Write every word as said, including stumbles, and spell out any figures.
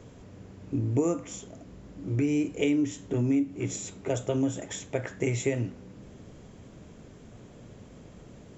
Burt's Bee aims to meet its customers' expectations.